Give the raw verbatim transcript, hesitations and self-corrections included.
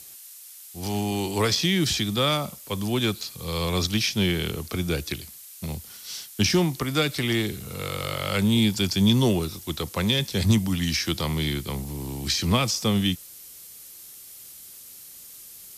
В Россию всегда подводят различные предатели. Причем предатели, они, это не новое какое-то понятие, они были еще там и там, в восемнадцатом веке.